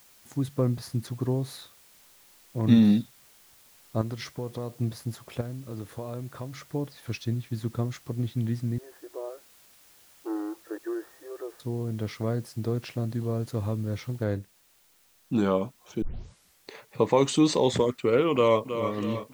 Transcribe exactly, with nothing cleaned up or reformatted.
Fußball ein bisschen zu groß Mhm. und andere Sportarten ein bisschen zu klein. Also vor allem Kampfsport. Ich verstehe nicht, wieso Kampfsport nicht ein Riesending ist überall. Mhm. So U F C oder so in der Schweiz, in Deutschland, überall so haben wäre schon geil. Ja, auf jeden Fall. Verfolgst du es auch so aktuell oder ähm,